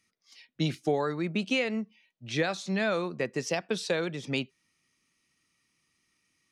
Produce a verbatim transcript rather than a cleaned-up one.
Before we begin, just know that this episode is made